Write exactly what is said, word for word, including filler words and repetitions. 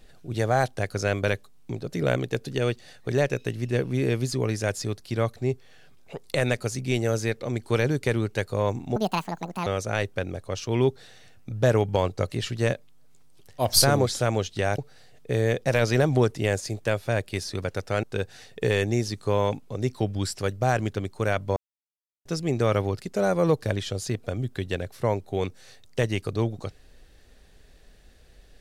ugye várták az emberek, mint Attila említett, ugye, hogy, hogy lehetett egy videó, vizualizációt kirakni. Ennek az igénye azért, amikor előkerültek a mobiltelefonok, meg utána az iPad, meg hasonlók, berobbantak, és ugye számos-számos gyártó erre azért nem volt ilyen szinten felkészülve. Tehát ha nézzük a, a Nikobuszt, vagy bármit, ami korábban, az mind arra volt kitalálva, lokálisan szépen működjenek frankon, tegyék a dolgokat.